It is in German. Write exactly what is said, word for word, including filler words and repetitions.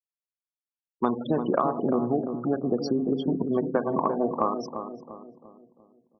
Man findet die Art in den Hochgebirgen des südlichen und mittleren Europas.